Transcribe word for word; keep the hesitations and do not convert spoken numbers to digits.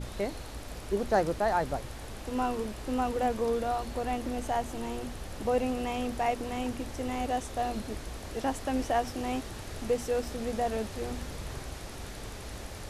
गोटाए गोटाए आइबा तुमागुड़ा गौड़ करेन्ट में आसु ना बोरिंग ना पाइप ना कि ना रास्ता रास्ता में आसु ना बेसी असुविधा रोचु।